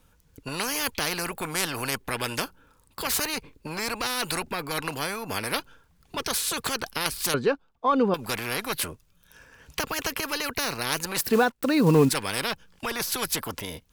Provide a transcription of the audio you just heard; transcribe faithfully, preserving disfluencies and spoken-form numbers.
नयाँ टाइलहरूको मेल हुने प्रबन्ध कसरी निर्बाध रूपमा गर्नुभयो भनेर म त सुखद आश्चर्य अनुभव गरिरहेको छु। तपाईँ त केवल एउटा राजमिस्त्री मात्रै हुनुहुन्छ भनेर मैले सोचेको थिएँ।